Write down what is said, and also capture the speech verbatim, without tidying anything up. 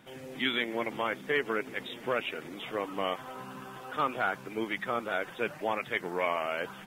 using one of my favorite expressions from uh, Contact, the movie Contact, said, "Want to take a ride?"